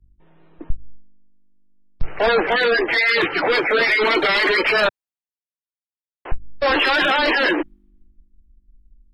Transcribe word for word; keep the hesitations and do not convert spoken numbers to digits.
All forward Ks to quit three eighty-one to hydrant charge. Charge hydrant.